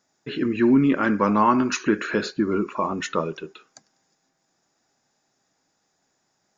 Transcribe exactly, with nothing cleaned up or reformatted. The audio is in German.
im Juni ein Bananen-Split-Festival veranstaltet.